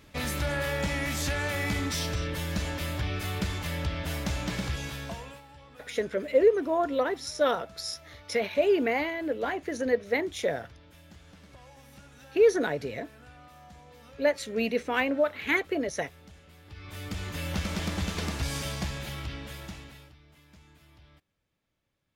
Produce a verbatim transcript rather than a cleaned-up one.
From Ilya McGord, Life Sucks, to Hey Man, Life is an Adventure. Here's an idea. Let's redefine what happiness is.